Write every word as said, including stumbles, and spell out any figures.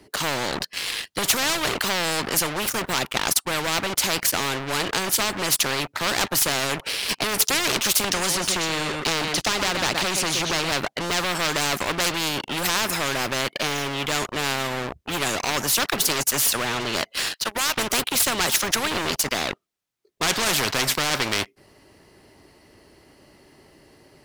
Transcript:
Cold. The Trail Went Cold is a weekly podcast where Robin takes on one unsolved mystery per episode, and it's very interesting to listen to and to find out about cases you may have never heard of, or maybe you have heard of it and you don't know, you know, all the circumstances surrounding it. So Robin, thank you so much for joining me today. My pleasure. Thanks for having me.